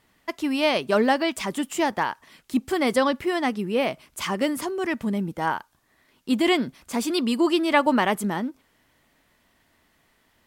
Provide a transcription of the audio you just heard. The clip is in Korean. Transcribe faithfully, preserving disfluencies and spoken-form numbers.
쌓기 위해 연락을 자주 취하다, 깊은 애정을 표현하기 위해 작은 선물을 보냅니다. 이들은 자신이 미국인이라고 말하지만